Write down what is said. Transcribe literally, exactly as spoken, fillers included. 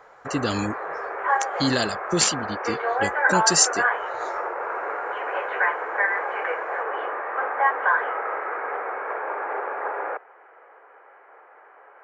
d'un mot, il a la possibilité de contester.